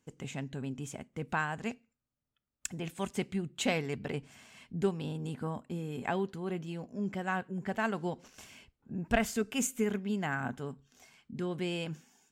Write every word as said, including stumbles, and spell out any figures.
settecentoventisette, padre del forse più celebre Domenico, eh, autore di un, un, cata- un catalogo pressoché sterminato, dove